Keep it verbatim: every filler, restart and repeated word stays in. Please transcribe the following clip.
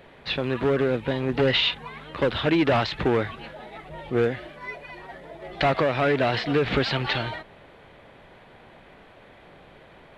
It's from the border of Bangladesh, called Haridaspur, where Thakur Haridas lived for some time.